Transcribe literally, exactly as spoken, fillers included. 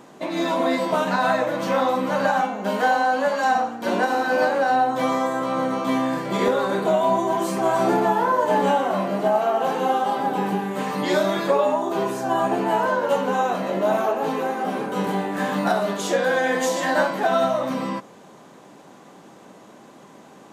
With my iron drum, la la la la la la la la. You're a ghost, la la la la la la la. You're a ghost, la la la la la la la. I'm a church and I've come